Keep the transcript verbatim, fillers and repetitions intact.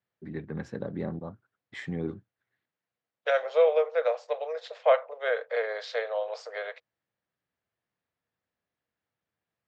Bilirdi mesela bir yandan düşünüyorum. Ya, güzel olabilir. Aslında bunun için farklı bir, eee, şeyin olması gerek